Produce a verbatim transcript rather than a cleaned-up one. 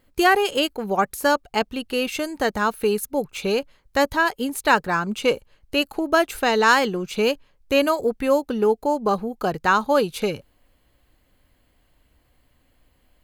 ત્યારે એક WhatsApp application તથા ફેસબુક છે તથા ઇન્સ્ટાગ્રામ છે તે ખૂબ જ ફેલાયેલું છે તેનો ઉપયોગ લોકો બહુ કરતા હોય છે.